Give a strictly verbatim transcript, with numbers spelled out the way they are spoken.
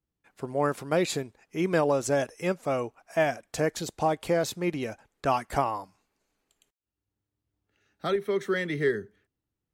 For more information, email us at info at texas podcast media dot com. Howdy folks, Randy here.